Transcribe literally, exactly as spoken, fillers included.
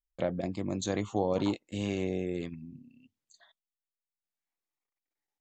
Potrebbe anche mangiare fuori e